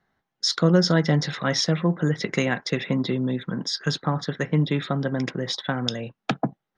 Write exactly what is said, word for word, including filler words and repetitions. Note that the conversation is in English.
Scholars identify several politically active Hindu movements as part of the Hindu fundamentalist family.